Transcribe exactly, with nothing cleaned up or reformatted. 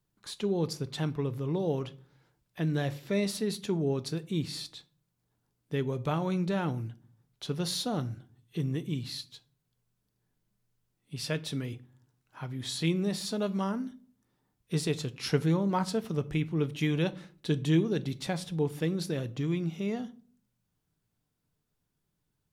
towards the temple of the Lord, and their faces towards the east. They were bowing down to the sun in the east. He said to me, "Have you seen this, Son of Man? Is it a trivial matter for the people of Judah to do the detestable things they are doing here?"